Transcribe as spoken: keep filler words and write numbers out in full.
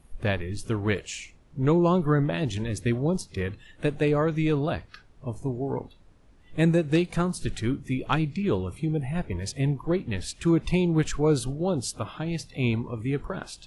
that is, the rich, no longer imagine, as they once did, that they are the elect of the world, and that they constitute the ideal of human happiness and greatness, to attain which was once the highest aim of the oppressed.